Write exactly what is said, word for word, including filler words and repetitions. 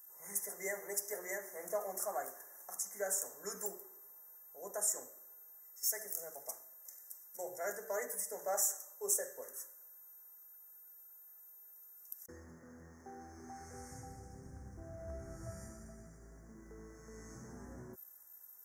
On inspire bien, on expire bien, et en même temps on travaille. Articulation, le dos, rotation. C'est ça qui est très important. Bon, j'arrête de parler, tout de suite on passe au set point.